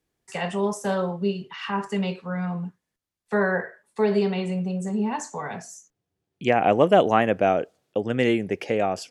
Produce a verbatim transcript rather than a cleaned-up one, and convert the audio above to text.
schedule. So we have to make room for for the amazing things that he has for us. Yeah, I love that line about eliminating the chaos